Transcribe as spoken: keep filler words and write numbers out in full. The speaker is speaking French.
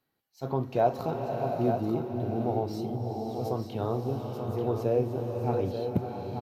cinquante-quatre B D de Montmorency, soixante-quinze, zéro seize, Paris.